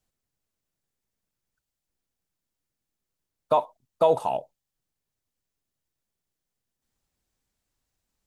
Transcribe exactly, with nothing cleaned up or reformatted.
高高考。